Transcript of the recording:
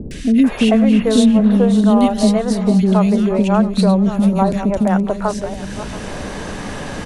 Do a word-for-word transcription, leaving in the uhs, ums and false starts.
Every feeling was soon gone, and ever since I've been doing odd jobs and loafing about the public.